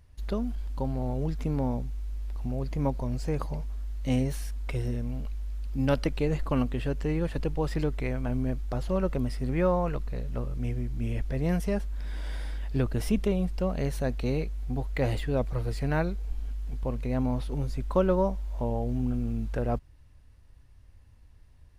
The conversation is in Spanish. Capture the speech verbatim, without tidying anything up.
Esto, como último, como último consejo, es que no te quedes con lo que yo te digo. Yo te puedo decir lo que a mí me pasó, lo que me sirvió, lo que lo, mi, mis experiencias. Lo que sí te insto es a que busques ayuda profesional, porque digamos un psicólogo o un terapeuta